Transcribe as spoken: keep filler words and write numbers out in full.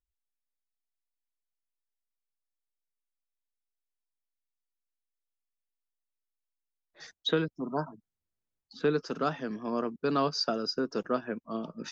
صلة الرحم. صلة الرحم، هو ربنا وصى على صلة الرحم اه.